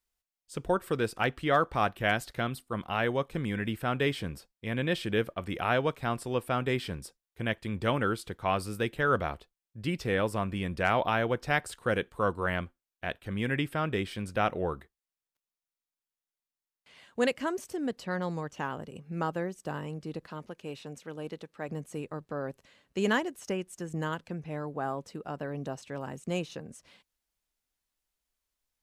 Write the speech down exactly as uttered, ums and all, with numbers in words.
Support for this I P R podcast comes from Iowa Community Foundations, an initiative of the Iowa Council of Foundations, connecting donors to causes they care about. Details on the Endow Iowa Tax Credit Program at community foundations dot org. When it comes to maternal mortality, mothers dying due to complications related to pregnancy or birth, the United States does not compare well to other industrialized nations.